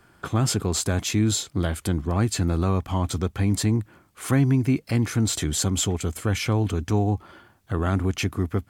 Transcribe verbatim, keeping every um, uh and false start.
Classical statues, left and right in the lower part of the painting, framing the entrance to some sort of threshold or door, around which a group of